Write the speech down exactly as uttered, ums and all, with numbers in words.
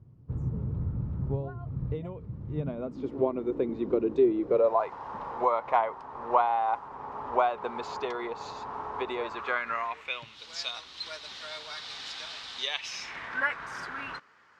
Well, well you know, you know, that's just one of the things you've got to do. You've got to like work out where where the mysterious videos of Jonah are filmed and set. Where the prayer wagon's going. Yes. Next week.